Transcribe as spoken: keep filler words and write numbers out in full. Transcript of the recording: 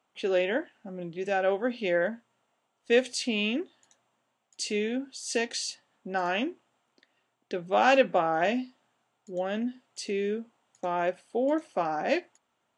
calculator. I'm going to do that over here. fifteen two six nine divided by one two five four five.